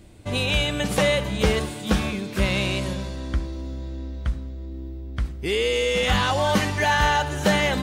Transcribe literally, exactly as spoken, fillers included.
Him and said, yes, you can. Yeah, I want to drive the Zamboni.